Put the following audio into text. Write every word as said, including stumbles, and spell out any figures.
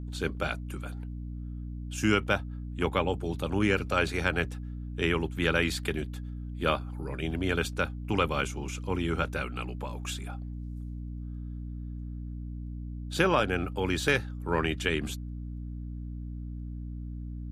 sen päättyvän. Syöpä, joka lopulta nujertaisi hänet, ei ollut vielä iskenyt, ja Ronin mielestä tulevaisuus oli yhä täynnä lupauksia. Sellainen oli se Ronnie James.